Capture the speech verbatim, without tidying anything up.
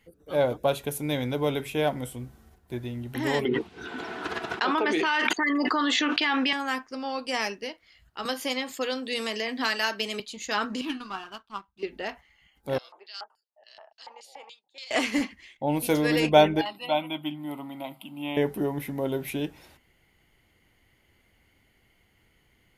Evet, başkasının evinde böyle bir şey yapmıyorsun. Dediğin gibi He. doğru. Ama tabii. mesela seninle konuşurken bir an aklıma o geldi. Ama senin fırın düğmelerin hala benim için şu an bir numarada, top birde. Evet. Biraz hani seninki onun sebebini ben de ben de bilmiyorum inan ki niye yapıyormuşum öyle bir şey.